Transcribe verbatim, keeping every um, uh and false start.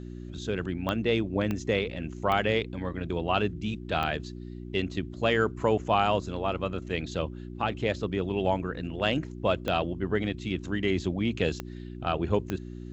episode every Monday, Wednesday, and Friday, and we're going to do a lot of deep dives into player profiles and a lot of other things. So podcast will be a little longer in length, but uh, we'll be bringing it to you three days a week as uh, we hope this